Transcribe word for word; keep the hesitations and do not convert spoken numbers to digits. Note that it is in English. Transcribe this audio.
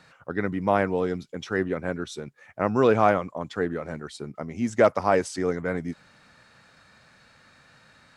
are going to be Miyan Williams and TreVeyon Henderson. And I'm really high on, on TreVeyon Henderson. I mean, he's got the highest ceiling of any of these